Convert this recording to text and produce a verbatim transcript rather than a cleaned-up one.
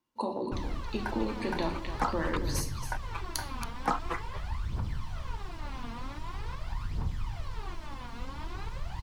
called equal product curves.